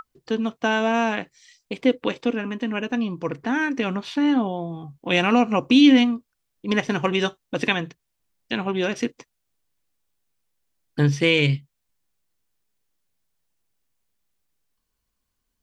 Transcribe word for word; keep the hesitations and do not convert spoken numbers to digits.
Entonces no estaba, este puesto realmente no era tan importante, o no sé, o, o ya no lo, lo piden. Y mira, se nos olvidó, básicamente. Se nos olvidó decirte. Entonces,